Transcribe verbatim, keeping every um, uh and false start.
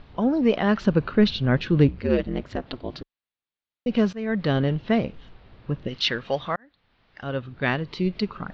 Only the acts of a Christian are truly good and acceptable to God, because they are done in faith, with a cheerful heart, out of gratitude to Christ.